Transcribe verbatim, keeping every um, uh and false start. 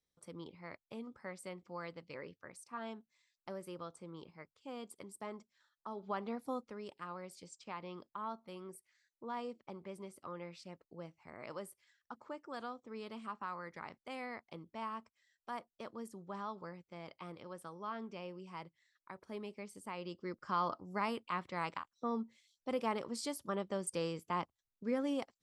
to meet her in person for the very first time. I was able to meet her kids and spend a wonderful three hours just chatting all things life and business ownership with her. It was a quick little three and a half hour drive there and back, but it was well worth it. And it was a long day. We had our Playmaker Society group call right after I got home. But again, it was just one of those days that really